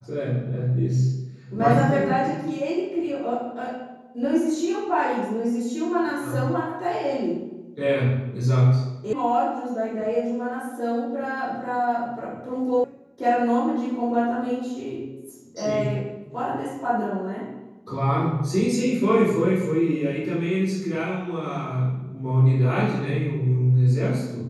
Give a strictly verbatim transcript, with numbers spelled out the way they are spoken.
É, é isso. Mas Mas a verdade é que ele criou. ah, ah, Não existia um país, não existia uma nação não. até ele. É, exato. Primórdios da ideia de uma nação para um povo que era nômade completamente Sim. é, fora desse padrão, né? Claro, sim, sim, foi, foi, foi. E aí também eles criaram uma, uma unidade, né, e um, e um exército